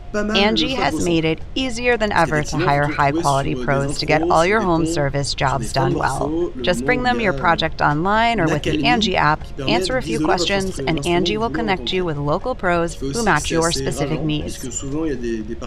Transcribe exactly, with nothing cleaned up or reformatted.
Angie has made it easier than ever to hire high-quality pros to get all your home service jobs done well. Just bring them your project online or with the Angie app, answer a few questions, and Angie will connect you with local pros who match your specific needs.